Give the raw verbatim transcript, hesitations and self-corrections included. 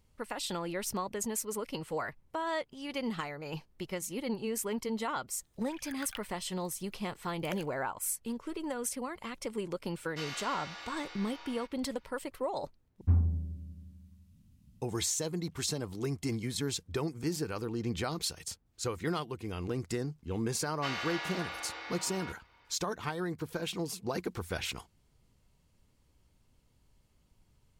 Professional your small business was looking for. But you didn't hire me because you didn't use LinkedIn Jobs. LinkedIn has professionals you can't find anywhere else, including those who aren't actively looking for a new job, but might be open to the perfect role. Over seventy percent of LinkedIn users don't visit other leading job sites. So if you're not looking on LinkedIn, you'll miss out on great candidates like Sandra. Start hiring professionals like a professional.